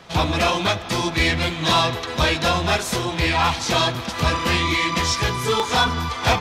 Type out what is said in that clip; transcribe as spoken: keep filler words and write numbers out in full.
حمرا ومكتوبة بالنار، بيضا ومرسومة أحجار، حرية مش خبز وخم.